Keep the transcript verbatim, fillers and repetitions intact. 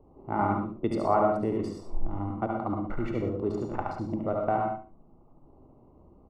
um, bits of items there. Just, um, I, I'm pretty sure they're blister packs and things like that.